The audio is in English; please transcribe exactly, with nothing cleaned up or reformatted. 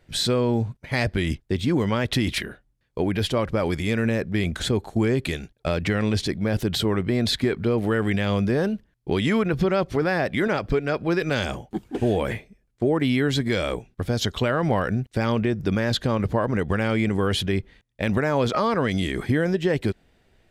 so happy that you were my teacher. What we just talked about with the internet being so quick and uh, journalistic methods sort of being skipped over every now and then. Well, you wouldn't have put up with that. You're not putting up with it now. Boy, forty years ago, Professor Clara Martin founded the Mass Comm department at Brenau University, and Brenau is honoring you here in the Jacobs.